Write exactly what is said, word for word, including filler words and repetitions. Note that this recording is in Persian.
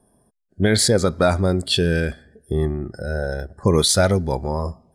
مرسی ازت بهمن که این پروسه رو با ما